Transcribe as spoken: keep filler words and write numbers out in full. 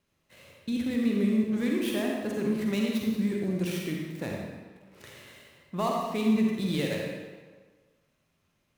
Ich würde mir wünschen, dass er mich wenigstens unterstützen würde. Was findet ihr?